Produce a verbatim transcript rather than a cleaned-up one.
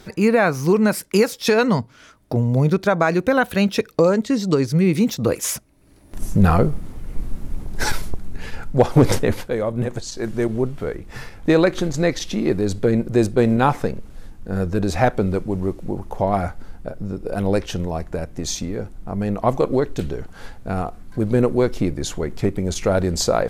Ir às urnas este ano, com muito trabalho pela frente antes de dois mil e vinte e dois. No. Why would there be? I've never said there would be. The election's next year. There's been there's been nothing uh, that has happened that would re- require uh, the, an election like that this year. I mean, I've got work to do. Uh, we've been at work here this week, keeping Australians safe.